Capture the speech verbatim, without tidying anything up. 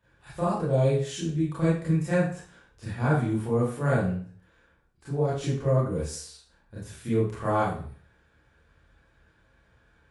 I thought that I should be quite content to have you for a friend, to watch your progress and to feel proud.